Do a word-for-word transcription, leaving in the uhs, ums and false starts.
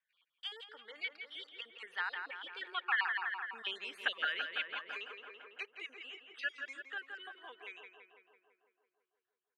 ایک منٹ کی انتظار نہیں کرنا پڑا. میری سواری کی بکنگ اتنی جلدی ختم ہو گئی.